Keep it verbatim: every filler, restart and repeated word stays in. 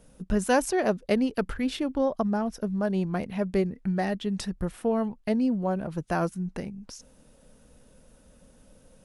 The possessor of any appreciable amount of money might have been imagined to perform any one of a thousand things.